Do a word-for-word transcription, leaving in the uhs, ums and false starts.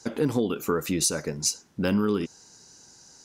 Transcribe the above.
and hold it for a few seconds, then release.